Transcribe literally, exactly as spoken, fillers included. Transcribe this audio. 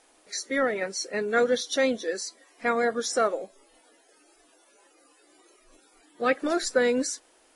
experience and notice changes, however subtle. Like most things,